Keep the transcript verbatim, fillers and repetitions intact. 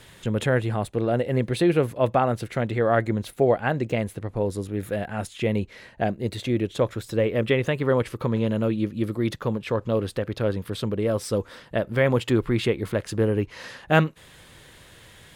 maternity hospital. And, and in pursuit of, of balance, of trying to hear arguments for and against the proposals, we've uh, asked Jenny um, into studio to talk to us today. Um, Jenny, thank you very much for coming in. I know you've, you've agreed to come at short notice deputising for somebody else, so uh, very much do appreciate your flexibility. Um,